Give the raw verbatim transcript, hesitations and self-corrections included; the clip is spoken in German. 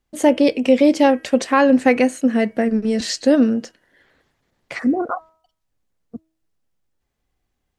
Pizza ge gerät ja total in Vergessenheit bei mir, stimmt. Kann man auch.